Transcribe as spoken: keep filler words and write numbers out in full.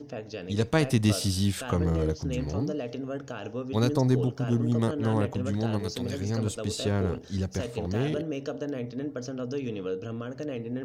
Il n'a pas été décisif comme à la Coupe du Monde. On attendait beaucoup de lui maintenant à la Coupe du Monde, on n'attendait rien de spécial. Il a performé.